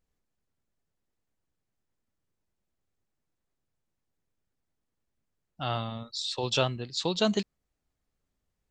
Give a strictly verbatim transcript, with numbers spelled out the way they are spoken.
Aa, solucan deliği. Solucan deliği